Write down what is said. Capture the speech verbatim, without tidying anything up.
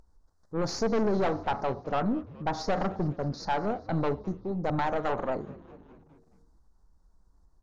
La seva lleialtat al tron va ser recompensada amb el títol de Mare del Rei.